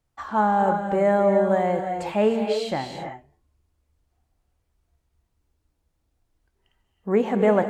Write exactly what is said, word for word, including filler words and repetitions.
Habilitation. Rehabilitation.